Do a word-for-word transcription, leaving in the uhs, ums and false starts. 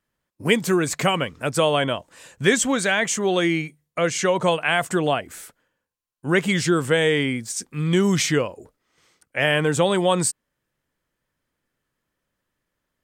Winter is coming. That's all I know. This was actually a show called Afterlife, Ricky Gervais' new show. And there's only one